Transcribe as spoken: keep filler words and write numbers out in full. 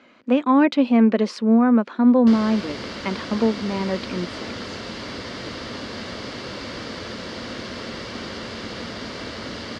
They are to him but a swarm of humble-minded and humble-mannered insects.